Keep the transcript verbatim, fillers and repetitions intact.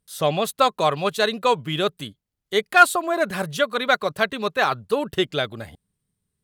ସମସ୍ତ କର୍ମଚାରୀଙ୍କ ବିରତି ଏକା ସମୟରେ ଧାର୍ଯ୍ୟ କରିବା କଥାଟି ମୋତେ ଆଦୌ ଠିକ୍ ଲାଗୁନାହିଁ।